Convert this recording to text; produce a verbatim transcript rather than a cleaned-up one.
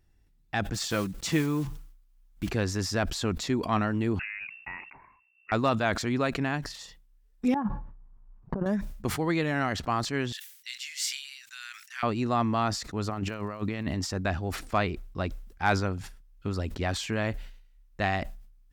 episode two, because this is episode two on our new... I love X. Are you liking X? Yeah. Before we get into our sponsors, did you see the how Elon Musk was on Joe Rogan and said that he'll fight, like, as of, it was like yesterday, that